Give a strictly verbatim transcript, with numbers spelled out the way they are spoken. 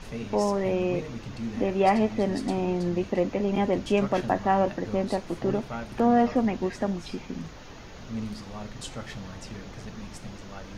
o de, de viajes en, en diferentes líneas del tiempo, al pasado, al presente, al futuro. Todo eso me gusta muchísimo.